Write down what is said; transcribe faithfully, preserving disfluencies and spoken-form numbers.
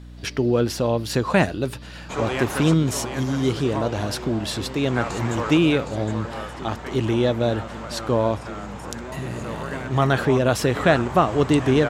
förståelse av sig själv, och att det finns i hela det här skolsystemet en idé om att elever ska eh, managera sig själva, och det är det